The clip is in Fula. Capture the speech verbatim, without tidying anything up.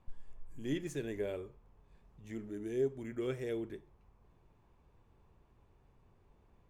leydi Sénégal julɓe ɓe ɓuri ɗo hewde